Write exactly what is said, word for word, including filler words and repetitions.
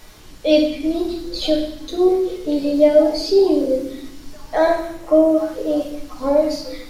Et puis, surtout, il y a aussi une incohérence